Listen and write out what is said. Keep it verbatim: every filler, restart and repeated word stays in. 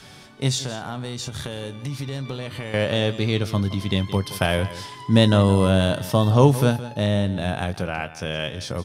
is uh, aanwezig uh, dividendbelegger, uh, beheerder van de dividendportefeuille, Menno uh, van Hoven. En uh, uiteraard uh, is ook